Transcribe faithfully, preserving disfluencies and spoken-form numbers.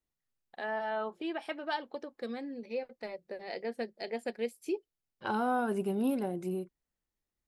آه وفي بحب بقى الكتب كمان اللي هي بتاعت أجاثا أجاثا كريستي. اه دي جميلة دي.